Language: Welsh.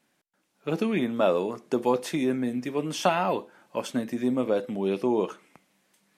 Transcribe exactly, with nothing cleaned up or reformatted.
Rydw i'n meddwl dy fod ti yn mynd i fod yn sâl os wnei di ddim yfed mwy o ddŵr.